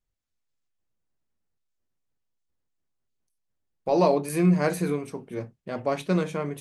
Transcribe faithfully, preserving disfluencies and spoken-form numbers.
Valla o dizinin her sezonu çok güzel. Yani baştan aşağı müthiş.